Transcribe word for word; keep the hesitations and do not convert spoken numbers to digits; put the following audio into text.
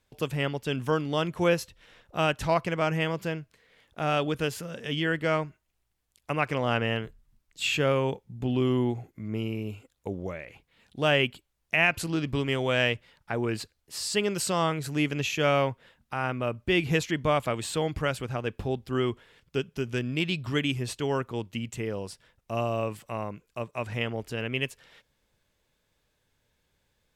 of Hamilton. Vern Lundquist uh, talking about Hamilton uh, with us a, a year ago. I'm not going to lie, man. Show blew me away. Like, absolutely blew me away. I was singing the songs, leaving the show. I'm a big history buff. I was so impressed with how they pulled through the the, the nitty-gritty historical details of um of, of Hamilton. I mean, it's